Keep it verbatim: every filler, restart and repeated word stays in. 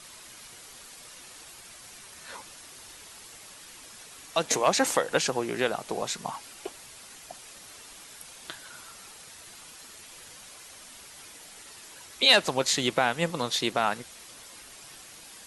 啊，主要是粉儿的时候有热量多是吗？面怎么吃一半？面不能吃一半啊！你